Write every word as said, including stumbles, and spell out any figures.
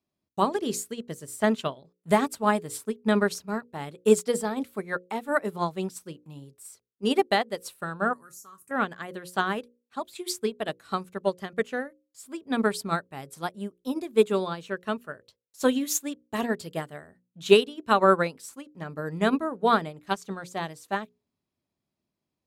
Quality sleep is essential. That's why the Sleep Number Smart Bed is designed for your ever-evolving sleep needs. Need a bed that's firmer or softer on either side? Helps you sleep at a comfortable temperature? Sleep Number Smart Beds let you individualize your comfort, so you sleep better together. J D Power ranks Sleep Number number one in customer satisfaction.